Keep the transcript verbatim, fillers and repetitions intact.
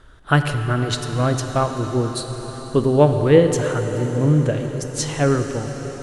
I can manage to write about the woods, but the one we're to hand in Monday is terrible.